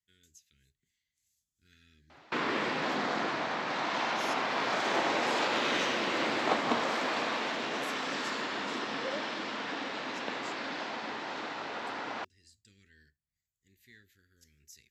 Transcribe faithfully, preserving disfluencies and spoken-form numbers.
That's fine. Um, his daughter in fear for her own safety.